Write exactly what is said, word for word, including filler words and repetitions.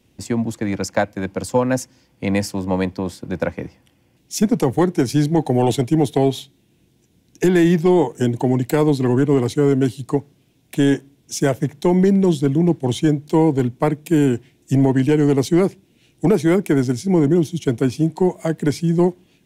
Búsqueda y rescate de personas en estos momentos de tragedia. Siente tan fuerte el sismo como lo sentimos todos. He leído en comunicados del gobierno de la Ciudad de México que se afectó menos del uno por ciento del parque inmobiliario de la ciudad. Una ciudad que desde el sismo de mil novecientos ochenta y cinco ha crecido